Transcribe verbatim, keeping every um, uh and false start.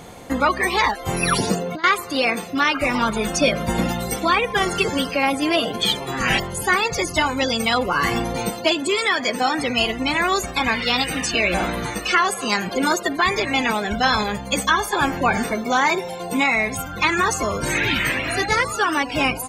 and broke her hip. Last year, my grandma did too. Why do bones get weaker as you age? Scientists don't really know why. They do know that bones are made of minerals and organic material. Calcium, the most abundant mineral in bone, is also important for blood, nerves, and muscles. So that's why my parents